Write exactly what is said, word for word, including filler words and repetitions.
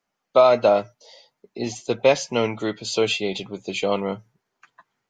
Bada is the best known group associated with the genre.